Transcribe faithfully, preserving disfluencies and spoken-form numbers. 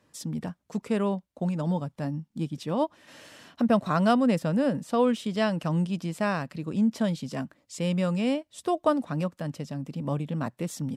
습니다. 국회로 공이 넘어갔다는 얘기죠. 한편 광화문에서는 서울시장, 경기지사 그리고 인천시장 세 명의 수도권 광역단체장들이 머리를 맞댔습니다.